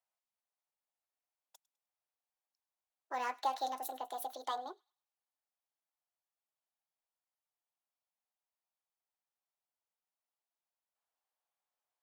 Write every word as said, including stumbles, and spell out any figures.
और आप क्या खेलना पसंद करते हैं ऐसे फ्री टाइम में?